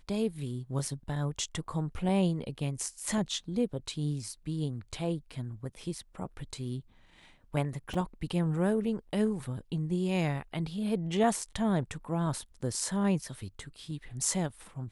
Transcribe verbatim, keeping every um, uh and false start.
Davy was about to complain against such liberties being taken with his property, when the clock began rolling over in the air, and he had just time to grasp the sides of it to keep himself from